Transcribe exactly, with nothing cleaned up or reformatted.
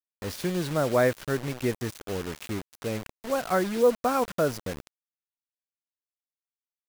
As soon as my wife heard me give this order, she exclaimed, "What are you about, husband?"